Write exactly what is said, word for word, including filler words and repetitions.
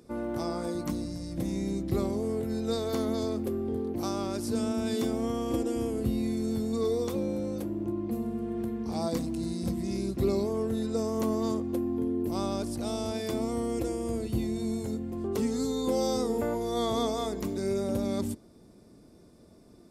I give you glory, Lord, as I honor you. I give you glory, Lord, as I honor you. You are wonderful.